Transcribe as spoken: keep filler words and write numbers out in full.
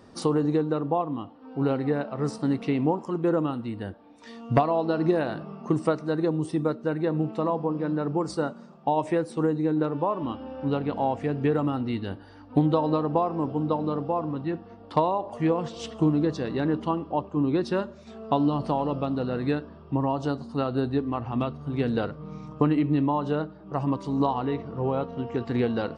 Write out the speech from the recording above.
So'raydiganlar bormi? Ularga rizqini keng-mo'l qilib beraman deydi. Balolarga, kulfatlarga, musibatlarga mubtalo bo'lganlar bo'lsa, ofiyat so'raydiganlar bormi? Ularga ofiyat beraman deydi. Undoqlar bormi, bundoqlar bormi deb to quyosh chiqqunigacha, ya'ni tong otgunigacha Alloh taolo bandalariga murojaat qiladi deb marhamat qilganlar. Buni Ibn Moja rahmatulloh alayh rivoyat qilib keltirganlar.